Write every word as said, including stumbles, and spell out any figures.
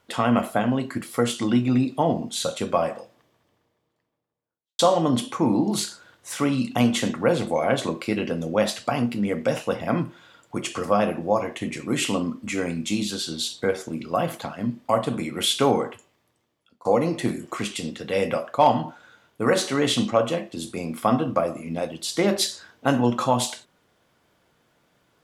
time a family could first legally own such a Bible. Solomon's Pools, three ancient reservoirs located in the West Bank near Bethlehem, which provided water to Jerusalem during Jesus' earthly lifetime, are to be restored. According to Christian Today dot com, the restoration project is being funded by the United States and will cost